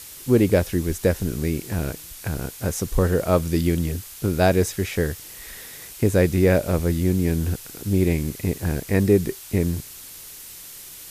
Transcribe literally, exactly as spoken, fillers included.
Woody Guthrie was definitely uh, uh, a supporter of the union. That is for sure. His idea of a union meeting uh, ended in